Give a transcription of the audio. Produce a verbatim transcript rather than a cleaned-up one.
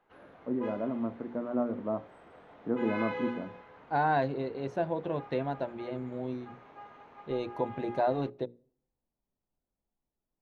o llegar a lo más cercano a la verdad. Creo que ya no aplica. Ah, e- ese es otro tema también muy eh, complicado. Este,